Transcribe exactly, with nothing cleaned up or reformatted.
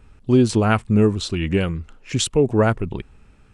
Liz laughed nervously again. She spoke rapidly.